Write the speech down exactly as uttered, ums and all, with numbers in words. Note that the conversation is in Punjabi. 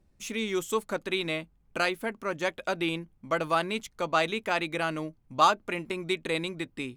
ਸ੍ਰੀ ਯੂਸੁਫ ਖੱਤਰੀ ਨੇ ਟ੍ਰਾਈਫੈੱਡ ਪ੍ਰੋਜੈਕਟ ਅਧੀਨ ਬੜਵਾਨੀ 'ਚ ਕਬਾਇਲੀ ਕਾਰੀਗਰਾਂ ਨੂੰ ਬਾਗ਼ ਪ੍ਰਿੰਟਿੰਗ ਦੀ ਟਰੇਨਿੰਗ ਦਿੱਤੀ।